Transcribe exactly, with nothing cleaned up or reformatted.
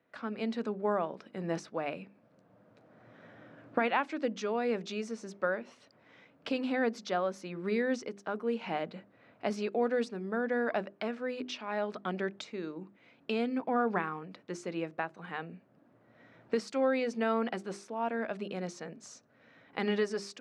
come into the world in this way. Right after the joy of Jesus' birth, King Herod's jealousy rears its ugly head as he orders the murder of every child under two in or around the city of Bethlehem. This story is known as the slaughter of the innocents, and it is a story